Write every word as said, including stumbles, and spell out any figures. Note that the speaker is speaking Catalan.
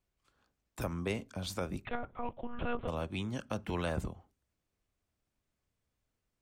També es dedicà al conreu de la vinya a Toledo.